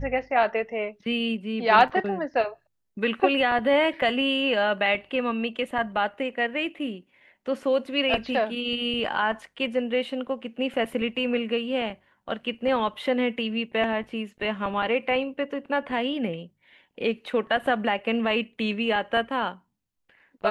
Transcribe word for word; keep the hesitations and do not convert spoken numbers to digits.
कैसे कैसे आते थे। जी जी याद है बिल्कुल। तुम्हें सब? बिल्कुल याद है, कल ही अ, बैठ के मम्मी के साथ बातें कर रही थी, तो सोच भी रही थी अच्छा। कि आज के जनरेशन को कितनी फैसिलिटी मिल गई है और कितने ऑप्शन है टीवी पे, हर चीज पे। हमारे टाइम पे तो इतना था ही नहीं। एक छोटा सा ब्लैक एंड वाइट टीवी आता था,